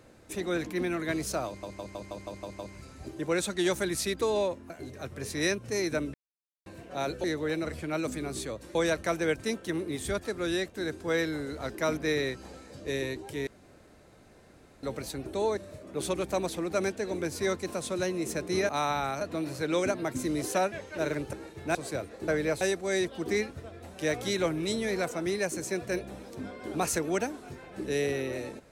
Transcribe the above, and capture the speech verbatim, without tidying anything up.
del crimen organizado. Y por eso que yo felicito al, al presidente y también al el gobierno regional lo financió. Hoy el alcalde Bertín, que inició este proyecto, y después el alcalde eh, que lo presentó. Nosotros estamos absolutamente convencidos que estas son las iniciativas a, donde se logra maximizar la rentabilidad social. Nadie puede discutir que aquí los niños y las familias se sienten más seguras. Eh,